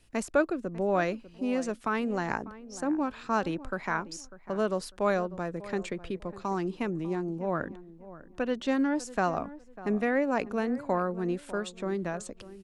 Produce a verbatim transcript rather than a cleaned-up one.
I spoke of the boy. He is a fine lad, somewhat haughty perhaps, a little spoiled by the country people calling him the young lord, but a generous fellow, and very like Glencore when he first joined us at